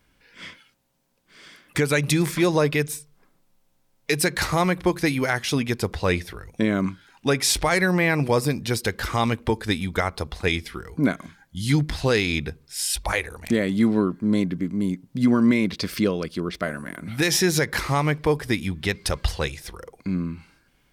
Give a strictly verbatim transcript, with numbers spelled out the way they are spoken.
Because I do feel like it's it's a comic book that you actually get to play through. Yeah. Like Spider-Man wasn't just a comic book that you got to play through. No. You played Spider-Man. Yeah, you were made to be me. You were made to feel like you were Spider-Man. This is a comic book that you get to play through. Mm.